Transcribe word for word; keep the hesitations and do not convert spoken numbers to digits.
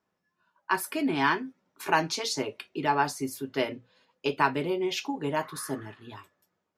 Azkenean, frantsesek irabazi zuten eta beren esku geratu zen herria.